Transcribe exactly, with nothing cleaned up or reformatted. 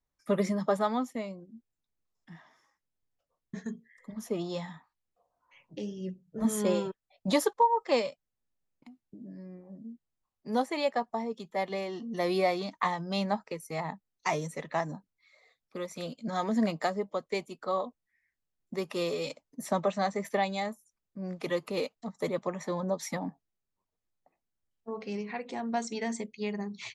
Porque si nos pasamos en, ¿cómo sería? Eh, No sé. mm, Yo supongo que mm, no sería capaz de quitarle el- la vida a alguien a menos que sea alguien cercano. Pero si nos damos en el caso hipotético de que son personas extrañas, mm, creo que optaría por la segunda opción. ok, dejar que ambas vidas se pierdan.